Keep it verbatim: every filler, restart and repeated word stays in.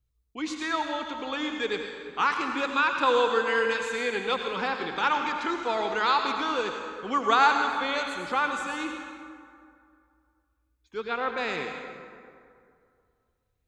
We still want to believe that if I can dip my toe over in there in that sin and nothing will happen, if I don't get too far over there, I'll be good. And we're riding the fence and trying to see. Still got our bag.